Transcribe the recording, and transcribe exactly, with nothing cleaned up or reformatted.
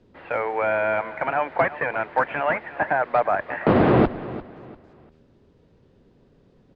So uh, I'm coming home quite soon, unfortunately. Bye-bye.